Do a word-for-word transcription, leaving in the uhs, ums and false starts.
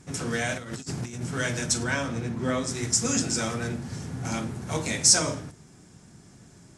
infrared or just the infrared that's around, and it grows the exclusion zone. And um, okay, so